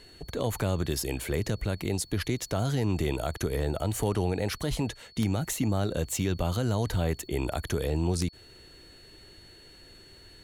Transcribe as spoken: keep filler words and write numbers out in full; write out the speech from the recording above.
Hauptaufgabe des Inflator-Plugins besteht darin, den aktuellen Anforderungen entsprechend die maximal erzielbare Lautheit in aktuellen Musik